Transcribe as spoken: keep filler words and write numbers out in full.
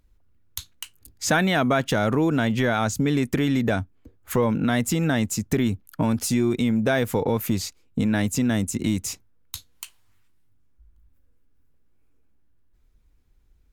Sani Abacha rule Nigeria as military leader from nineteen ninety-three until him die for office in nineteen ninety-eight.